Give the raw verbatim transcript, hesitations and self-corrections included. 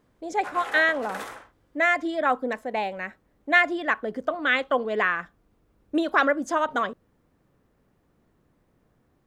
นี่ใช่ข้ออ้างเหรอหน้าที่เราคือนักแสดงนะหน้าที่หลักเลยคือต้องไม้ตรงเวลามีความรับผิดชอบหน่อย